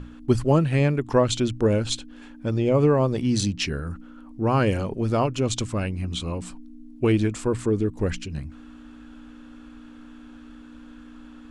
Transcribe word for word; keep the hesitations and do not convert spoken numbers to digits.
With one hand across his breast and the other on the easy chair, Raya, without justifying himself, waited for further questioning.